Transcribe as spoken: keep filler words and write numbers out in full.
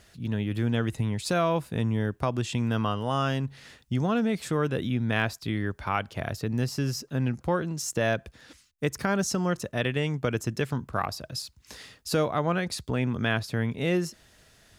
you know, you're doing everything yourself and you're publishing them online, you want to make sure that you master your podcast. And this is an important step. It's kind of similar to editing, but it's a different process. So I want to explain what mastering is.